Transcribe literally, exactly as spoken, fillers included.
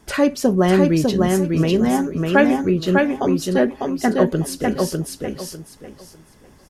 Types of land types regions, of land regions mainland, mainland, private region, private homestead, region homestead, and open space. And open space.